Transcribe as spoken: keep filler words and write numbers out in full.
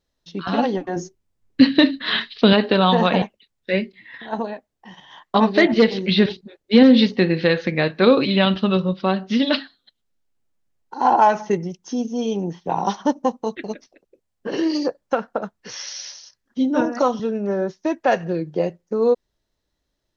Je suis Ah, curieuse. je pourrais te l'envoyer. Après. Ah ouais, En fait, avec j'ai- je plaisir. viens juste de faire ce gâteau. Il est en train de refroidir là. Ah, c'est du teasing, ça. Sinon, Ouais. quand je ne fais pas de gâteau,